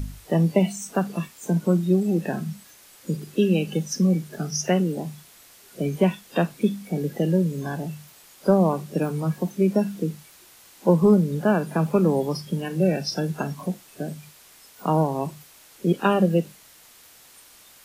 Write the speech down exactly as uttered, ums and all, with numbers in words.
Den bästa platsen på jorden. Ett eget smultronställe. Där hjärtat tickar lite lugnare. Dagdrömmar får flyga fritt. Och hundar kan få lov att springa lösa utan koppel. Ja, i Arvid